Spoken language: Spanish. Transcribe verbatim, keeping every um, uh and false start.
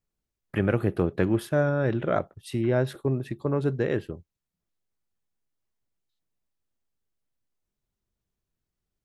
Primero que todo, ¿te gusta el rap? ¿Sí, has, con- sí conoces de eso?